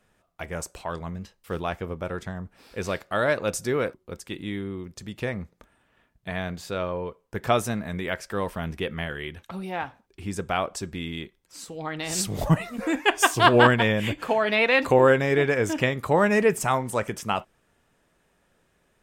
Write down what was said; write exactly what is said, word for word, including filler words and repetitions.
I guess, parliament, for lack of a better term, is like, all right, let's do it. Let's get you to be king. And so the cousin and the ex-girlfriend get married. Oh, yeah. He's about to be sworn in. Sworn, sworn in. Coronated. Coronated as king. Coronated sounds like it's not.